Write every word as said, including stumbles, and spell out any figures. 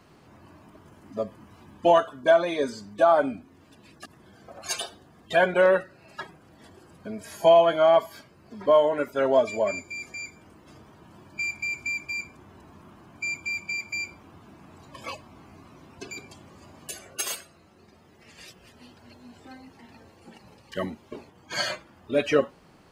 The pork belly is done. Tender and falling off the bone if there was one. Come. Let your